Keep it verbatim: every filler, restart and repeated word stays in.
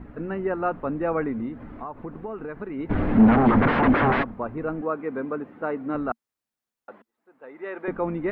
ಚೆನ್ನೈಯಲ್ಲಾದ ಪಂದ್ಯಾವಳಿಲಿ ಆ football referee ಬಹಿರಂಗವಾಗಿ ಬೆಂಬಲಿಸ್ತಾ ಇದ್ನಲ್ಲ, ಎಷ್ಟು ಧೈರ್ಯ ಇರ್ಬೇಕು ಅವನಿಗೆ.